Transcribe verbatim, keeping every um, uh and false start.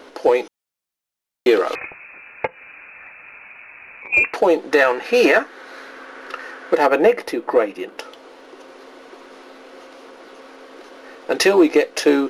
point zero. Point down here would have a negative gradient until we get to